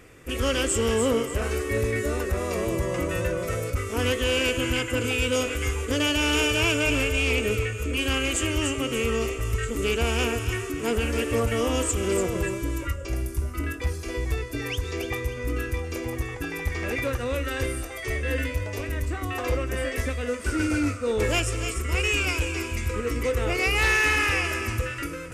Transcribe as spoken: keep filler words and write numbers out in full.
Mi corazón, para que tú me has perdido, no la de haber venido, mira de su motivo, sufrirá haberme conocido. Ahí cuando bailas, buena chao, cabrones, ese caloncito. Es, es María,